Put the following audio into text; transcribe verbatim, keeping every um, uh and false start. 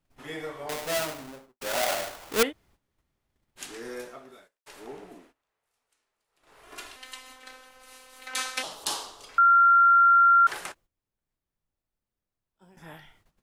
Being a long time. Yeah. Really? Yeah, I'll be like, whoa. Okay.